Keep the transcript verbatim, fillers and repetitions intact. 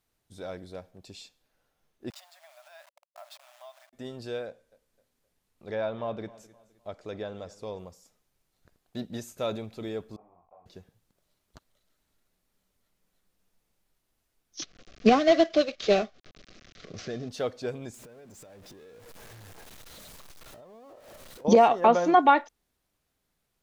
Güzel güzel, müthiş. İkinci günde de abi şimdi Madrid deyince Real Madrid akla gelmezse olmaz. Bir, bir stadyum turu yapılır ki. Yani evet tabii ki. Senin çok canın istemedi sanki. Ama olsun Ya ya ben aslında bak